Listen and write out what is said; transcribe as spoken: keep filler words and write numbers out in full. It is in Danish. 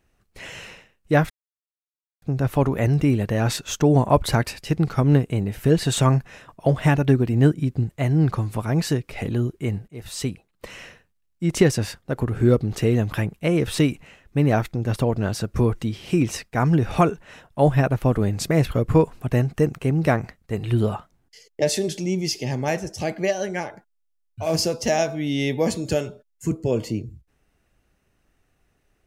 I aften der får du anden del af deres store optakt til den kommende N F L-sæson, og her der dykker de ned i den anden konference kaldet N F C. I tirsdags der kunne du høre dem tale omkring A F C, men i aften der står den altså på de helt gamle hold, og her der får du en smagsprøve på, hvordan den gennemgang den lyder. Jeg synes lige, vi skal have mig til at trække vejret en gang, og så tager vi Washington Football Team.